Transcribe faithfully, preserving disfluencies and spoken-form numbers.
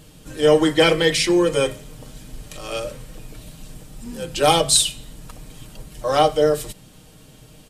You know, we've got to make sure that uh, you know, jobs are out there for